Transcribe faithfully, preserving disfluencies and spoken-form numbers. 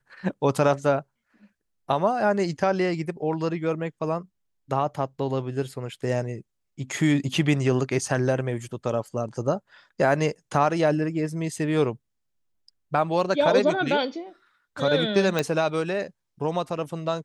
O tarafta. Ama yani İtalya'ya gidip oraları görmek falan daha tatlı olabilir sonuçta. Yani iki yüz iki bin yıllık eserler mevcut o taraflarda da. Yani tarih yerleri gezmeyi seviyorum. Ben bu arada Ya o zaman Karabüklüyüm. bence Karabük'te de hmm, mesela böyle Roma tarafından